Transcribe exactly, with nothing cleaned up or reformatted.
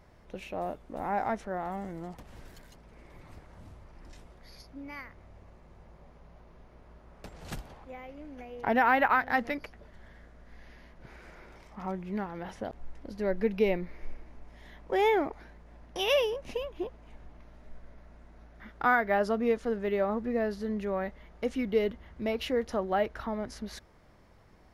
the shot. But I, I forgot, I don't even know. Snap. Yeah, you made it. I, I, I, I think... How did you not mess up? Let's do our good game. Well, alright guys, that'll be it for the video. I hope you guys enjoy. If you did, make sure to like, comment, subscribe.